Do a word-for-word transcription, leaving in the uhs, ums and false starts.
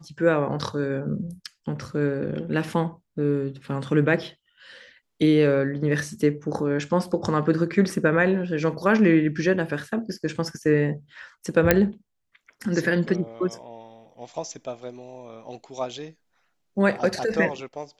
petit peu entre, entre la fin, de, enfin, entre le bac et euh, l'université. Pour, euh, je pense pour prendre un peu de recul, c'est pas mal. J'encourage les, les plus jeunes à faire ça parce que je pense que c'est, c'est pas mal de C'est faire vrai une petite pause. qu'en en France, c'est pas vraiment euh, encouragé, Ouais, ouais, à, tout à à fait. tort, je pense.